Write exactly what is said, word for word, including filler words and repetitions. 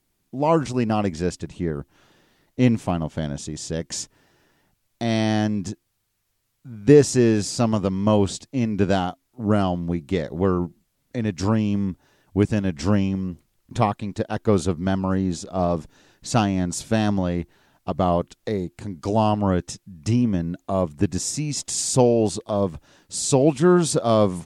largely non-existent here in Final Fantasy six. And this is some of the most into that realm we get. We're in a dream within a dream, talking to echoes of memories of Cyan's family about a conglomerate demon of the deceased souls of soldiers of